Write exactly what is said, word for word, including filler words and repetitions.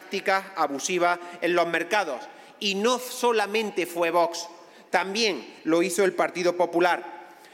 prácticas abusivas en los mercados. Y no solamente fue Vox, también lo hizo el Partido Popular.